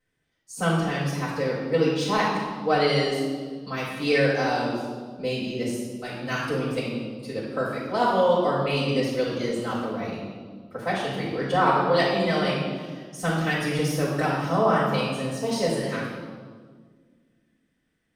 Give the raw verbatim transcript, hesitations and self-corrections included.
sometimes have to really check what is my fear of maybe this, like, not doing things to the perfect level, or maybe this really is not the right profession for you or job or whatever, you know, like, sometimes you're just so gung ho on things, and especially as an actor.